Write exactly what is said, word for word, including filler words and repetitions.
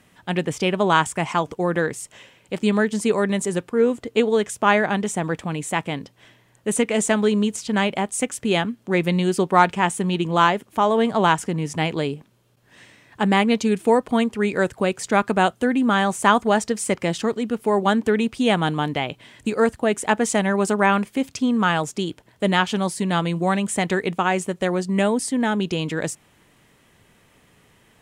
under the state of Alaska health orders. If the emergency ordinance is approved, it will expire on December twenty-second. The Sitka Assembly meets tonight at six p.m. Raven News will broadcast the meeting live following Alaska News Nightly. A magnitude four point three earthquake struck about thirty miles southwest of Sitka shortly before one thirty p.m. on Monday. The earthquake's epicenter was around fifteen miles deep. The National Tsunami Warning Center advised that there was no tsunami danger